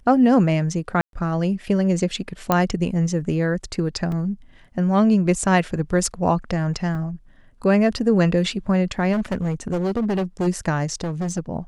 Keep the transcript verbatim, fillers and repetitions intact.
"Oh, no, Mamsie," cried Polly, feeling as if she could fly to the ends of the earth to atone, and longing beside for the brisk walk downtown. Going up to the window, she pointed triumphantly to the little bit of blue sky still visible.